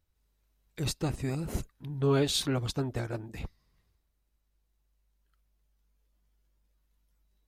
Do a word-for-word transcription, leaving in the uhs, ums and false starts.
Esta ciudad no es lo bastante grande.